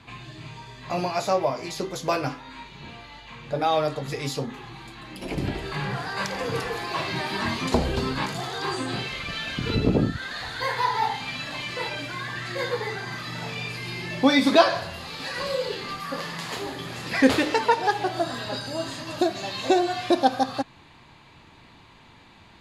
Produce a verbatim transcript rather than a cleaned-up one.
ang mga asawa isog kusbana. Tanaw na to kasi isog. Uy, isog ka?